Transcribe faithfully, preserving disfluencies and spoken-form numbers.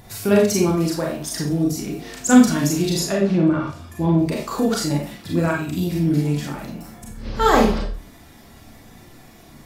floating on these waves towards you. Sometimes if you just open your mouth, one will get caught in it without you even really trying. Hi.